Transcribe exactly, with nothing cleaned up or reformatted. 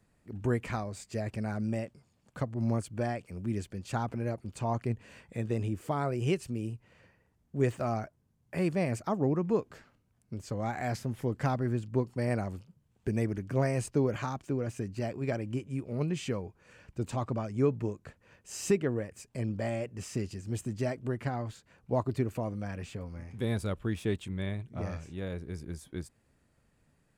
brick house. Jack and I met a couple months back, and we just been chopping it up and talking. And then he finally hits me with, uh, hey, Vance, I wrote a book. And so I asked him for a copy of his book, man. I've been able to glance through it, hop through it. I said, Jack, we got to get you on the show to talk about your book, Cigarettes and Bad Decisions. Mister Jack Brickhouse, welcome to the Father Matters Show, man. Vance, I appreciate you, man. Yes. Uh, yeah, it's, it's, it's